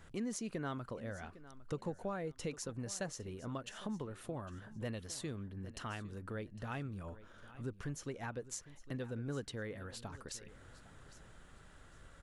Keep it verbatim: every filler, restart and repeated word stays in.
In this economical era, the kokwai takes of necessity a much humbler form than it assumed in the time of the great daimyo, of the princely abbots, and of the military aristocracy.